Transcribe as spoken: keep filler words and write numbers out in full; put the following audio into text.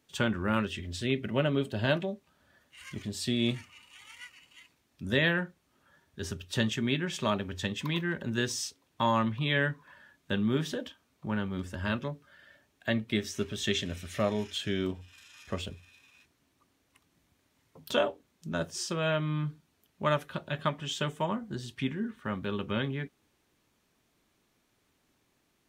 turned around, as you can see. But when I move the handle, you can see there is a potentiometer, sliding potentiometer, and this arm here then moves it when I move the handle and gives the position of the throttle to ProSim. So that's um, what I've accomplished so far. This is Peter from Build a Boeing.